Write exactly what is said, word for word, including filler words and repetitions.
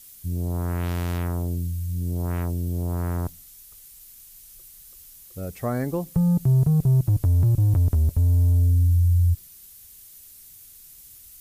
Uh, triangle.